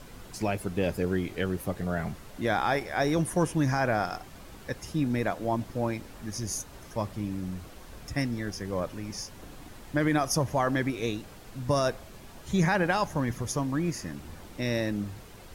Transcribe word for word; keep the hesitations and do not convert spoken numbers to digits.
It's life or death every every fucking round. Yeah, I, I unfortunately had a a teammate at one point. This is fucking ten years ago at least. Maybe not so far, maybe eight. But he had it out for me for some reason. And